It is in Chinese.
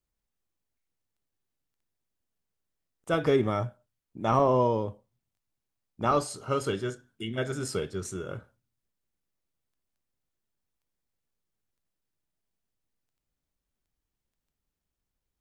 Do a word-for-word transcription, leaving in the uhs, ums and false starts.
这样可以吗？然后然后水喝水就是应该就是水就是了。